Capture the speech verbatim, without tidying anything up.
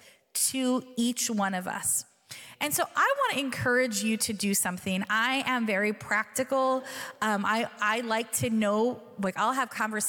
to each one of us. And so I want to encourage you to do something. I am very practical. Um, I, I like to know, like I'll have conversations